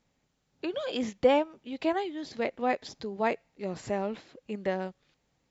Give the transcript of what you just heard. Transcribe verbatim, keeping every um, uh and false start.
you know it's damn you cannot use wet wipes to wipe yourself in the